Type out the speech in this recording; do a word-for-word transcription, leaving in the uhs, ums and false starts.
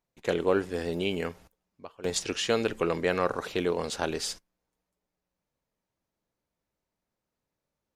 Practica el golf desde niño, bajo la instrucción del colombiano Rogelio González.